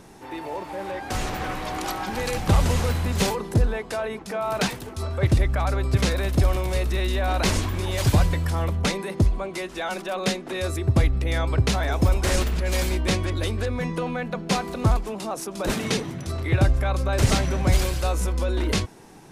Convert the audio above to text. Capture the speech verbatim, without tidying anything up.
मेरे दम बस्ती बोर थले काली कार बैठे कार विच मेरे चुनवे जे यार नी वट खाण पैंदे पंगे जान जा लैंदे असी बैठे आ बिठाया बंदे उठने नहीं देंदे लैंदे मिंटो मिंट पट ना तू हस बल्ली किहड़ा करदा तंग मैनू दस बल्ली।